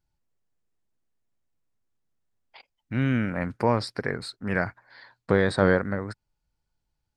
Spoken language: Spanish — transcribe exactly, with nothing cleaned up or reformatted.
Mm, en postres, mira, pues a ver, me gusta.